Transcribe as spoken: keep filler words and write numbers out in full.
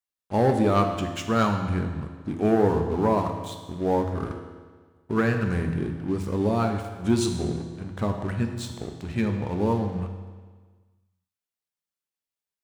All the objects round him, the ore, the rocks, the water, were animated with a life visible and comprehensible to him alone.